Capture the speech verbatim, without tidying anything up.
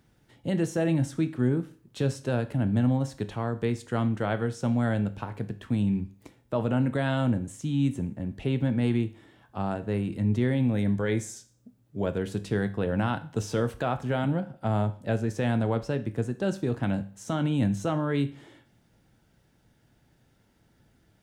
Into setting a sweet groove, just uh, kind of minimalist guitar, bass, drum, drivers somewhere in the pocket between Velvet Underground and the Seeds and, and Pavement maybe. Uh, they endearingly embrace, whether satirically or not, the surf goth genre, uh, as they say on their website, because it does feel kind of sunny and summery.